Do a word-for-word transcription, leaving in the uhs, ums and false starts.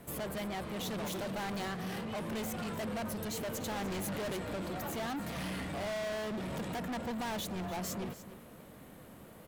Sadzenia, pierwsze rusztowania, opryski, tak bardzo doświadczalnie, zbiory i produkcja. E, to tak na poważnie właśnie.